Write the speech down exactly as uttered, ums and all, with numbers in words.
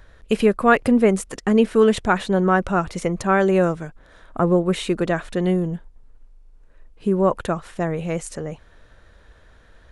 If you're quite convinced that any foolish passion on my part is entirely over, I will wish you good afternoon." He walked off very hastily.